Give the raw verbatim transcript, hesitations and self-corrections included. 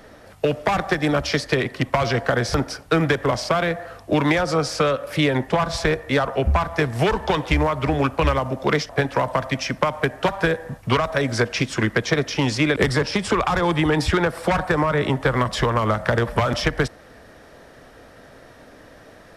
O parte din aceste echipaje care sunt în deplasare urmează să fie întoarse, iar o parte vor continua drumul până la București pentru a participa pe toată durata exercițiului, pe cele cinci zile. Exercițiul are o dimensiune foarte mare internațională, care va începe